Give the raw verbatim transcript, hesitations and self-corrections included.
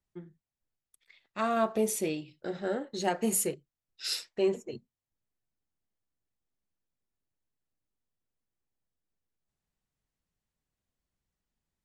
Ah, pensei. Aham, já pensei. Pensei.